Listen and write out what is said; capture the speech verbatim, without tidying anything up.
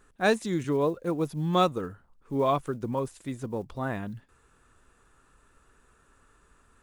As usual, it was Mother who offered the most feasible plan.